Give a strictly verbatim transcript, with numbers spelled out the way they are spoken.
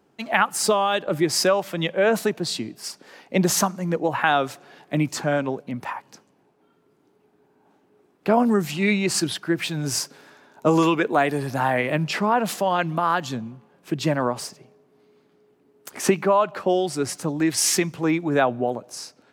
outside of yourself and your earthly pursuits into something that will have an eternal impact. Go and review your subscriptions a little bit later today and try to find margin for generosity. See, God calls us to live simply with our wallets,